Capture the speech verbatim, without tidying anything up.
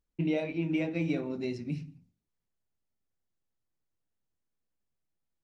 India India का ही है वो देश भी।